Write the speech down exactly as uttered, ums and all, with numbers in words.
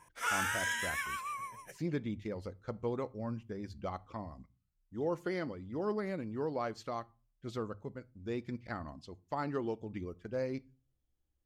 compact tractors. See the details at Kubota Orange Days dot com. Your family, your land, and your livestock deserve equipment they can count on. So find your local dealer today.